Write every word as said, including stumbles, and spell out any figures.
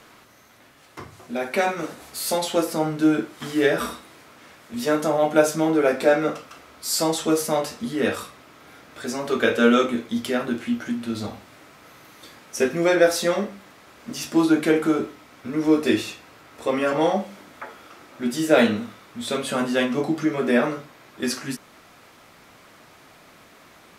La cam cent soixante-deux I R vient en remplacement de la cam cent soixante I R, présente au catalogue Iker depuis plus de deux ans. Cette nouvelle version dispose de quelques nouveautés. Premièrement, le design. Nous sommes sur un design beaucoup plus moderne, exclusif.